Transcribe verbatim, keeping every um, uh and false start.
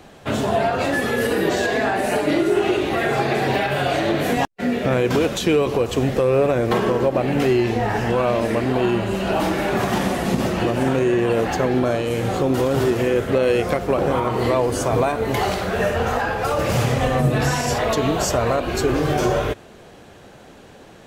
Đây, bữa trưa của chúng tớ này nó có, có bánh mì. Wow, bánh mì. Bánh mì trong này không có gì hết. Đây các loại rau xà lát, trứng xà lát trứng.